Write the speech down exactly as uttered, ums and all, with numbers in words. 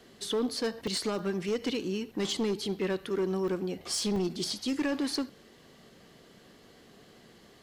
Солнце при слабом ветре и ночные температуры на уровне семь-десять градусов.